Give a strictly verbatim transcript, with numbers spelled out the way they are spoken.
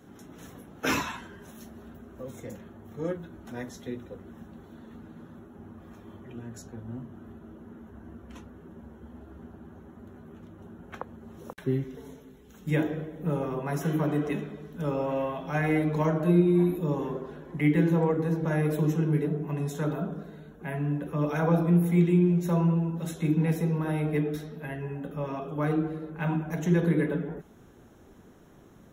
Okay good, नेक straight करो, relax करना, yeah, uh, myself Aditya. uh, I got the uh, details about this by social media on Instagram, and uh, I was been feeling some uh, stiffness in my hips, and uh, while I'm actually a cricketer,